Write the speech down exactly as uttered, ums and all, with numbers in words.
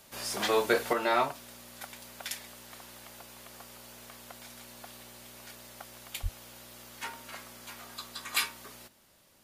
Just a little bit for now.